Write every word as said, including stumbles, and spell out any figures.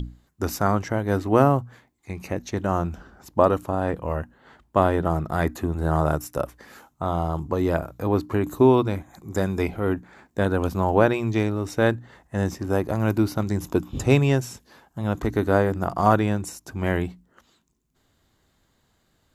the soundtrack as well. You can catch it on Spotify or buy it on iTunes and all that stuff. Um, but yeah, it was pretty cool. They, then they heard that there was no wedding, J-Lo said. And then she's like, I'm going to do something spontaneous. I'm going to pick a guy in the audience to marry.